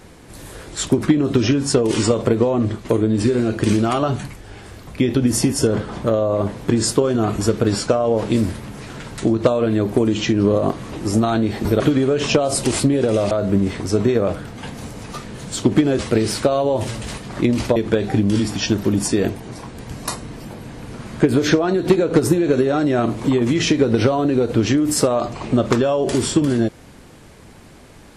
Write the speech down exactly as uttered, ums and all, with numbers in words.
skupino tožilcev za pregon organiziranega kriminala, ki je tudi sicer uh, pristojna za preiskavo in ugotavljanje okoliščin v znanih, tudi ves čas usmerjala v gradbenih zadevah. Skupina je preiskavo in pa kriminalistične policije. K izvrševanju tega kaznivega dejanja je višjega državnega tožilca napeljal osumljene